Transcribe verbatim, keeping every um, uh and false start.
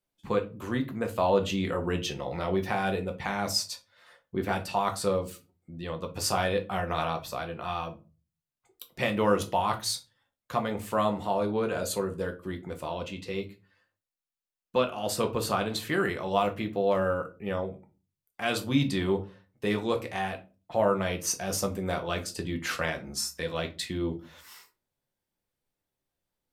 put Greek mythology original. Now we've had in the past, we've had talks of, you know, the Poseidon, or not Poseidon, uh, Pandora's box coming from Hollywood as sort of their Greek mythology take, but also Poseidon's Fury. A lot of people are, you know, as we do, they look at Horror Nights as something that likes to do trends. They like to